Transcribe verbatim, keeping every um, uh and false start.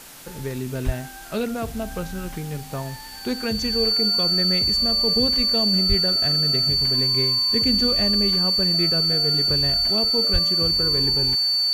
Available है। अगर मैं अपना पर्सनल ओपिनियन बताऊँ तो क्रंची रोल के मुकाबले में इसमें आपको बहुत ही कम हिंदी डब एनिमे देखने को मिलेंगे, लेकिन जो एनिमे यहाँ पर हिंदी डब में अवेलेबल हैं वो आपको क्रंची रोल पर अवेलेबल